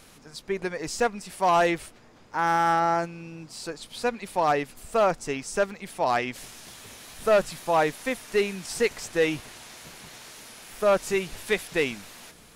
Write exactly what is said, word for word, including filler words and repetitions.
the speed limit is seventy-five, and so it's seventy-five, thirty, seventy-five, thirty-five, fifteen, sixty, thirty, fifteen.